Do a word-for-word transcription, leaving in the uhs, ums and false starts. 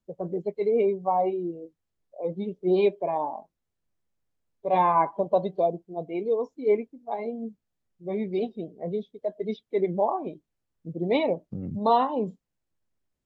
a cabeça que ele vai viver para para cantar vitória em cima dele, ou se ele que vai, vai viver, enfim. A gente fica triste porque ele morre, em primeiro, hum. mas